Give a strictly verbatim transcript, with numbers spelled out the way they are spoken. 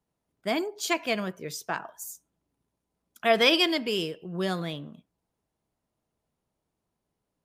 Then check in with your spouse. Are they going to be willing